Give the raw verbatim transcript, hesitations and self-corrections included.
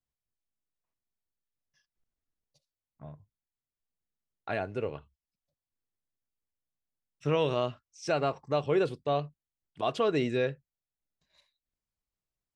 어. 아니 안 들어가. 들어가. 진짜 나 나 거의 다 줬다. 맞춰야 돼 이제.